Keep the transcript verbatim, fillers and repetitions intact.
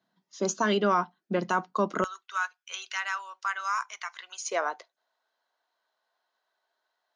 Festa giroa, bertako produktuak, egitarau oparoa eta primizia bat.